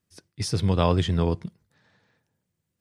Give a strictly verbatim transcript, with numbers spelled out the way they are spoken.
ist das moralisch in Ordnung.